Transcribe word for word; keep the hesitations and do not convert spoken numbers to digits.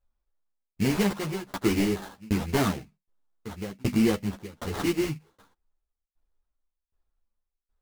Нельзя сказать, что я их не ждал. Для неприятности от соседей